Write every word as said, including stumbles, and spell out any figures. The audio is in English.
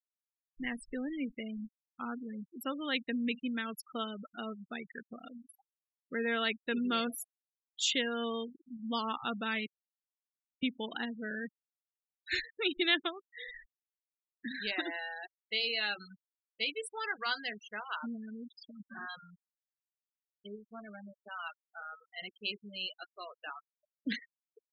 masculinity thing, oddly. It's also like the Mickey Mouse Club of biker clubs, where they're like the yeah. most chill, law-abiding people ever. You know? Yeah. They, um, they just want to run their shop. Yeah, they just want to. Um, they just want to run their shop, um, and occasionally assault doctors.